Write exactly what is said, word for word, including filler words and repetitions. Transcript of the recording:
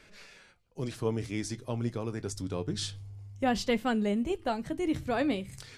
Und ich freue mich riesig, Amelie Gallaudet, dass du da bist. Ja, Stefan Lendi, danke dir, ich freue mich.